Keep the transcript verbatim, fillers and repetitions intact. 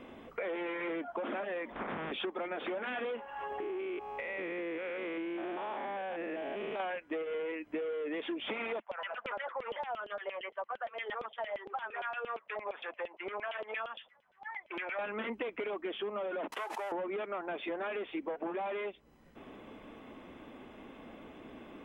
eh, con las eh, supranacionales y eh, de, de, de subsidios para... ¿Usted es jubilado, no? ¿Le, le tocó también la bolsa del P A M? Tengo setenta y un años y realmente creo que es uno de los pocos gobiernos nacionales y populares